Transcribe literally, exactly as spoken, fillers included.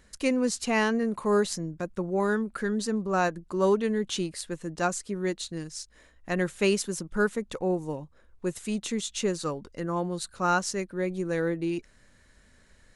Skin was tanned and coarsened, but the warm crimson blood glowed in her cheeks with a dusky richness, and her face was a perfect oval, with features chiseled in almost classic regularity.